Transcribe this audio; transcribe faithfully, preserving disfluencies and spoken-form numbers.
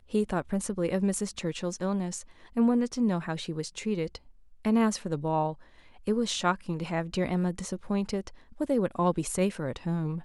He thought principally of Missus Churchill's illness and wanted to know how she was treated. And as for the ball, it was shocking to have dear Emma disappointed, but they would all be safer at home.